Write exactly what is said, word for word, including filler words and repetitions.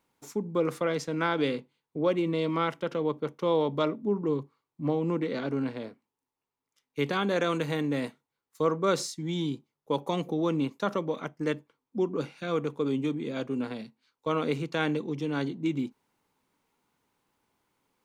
football Faransa naɓe waɗi Neymar tatowo pettowo bal ɓurɗo mawnude e aduna he. Hitande rewnde hende Forbes wi ko konko woni tatowo athlete ɓurɗo hewde ko ɓe joɓi e aduna he, kono e hitande ujunaji ɗiɗi